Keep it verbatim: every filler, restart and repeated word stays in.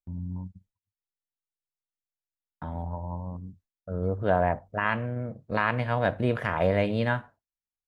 อ๋ออ๋อเออเผื่อแบบร้านร้านนี่เขาแบบรีบขายอะไรอย่างนี้เนาะ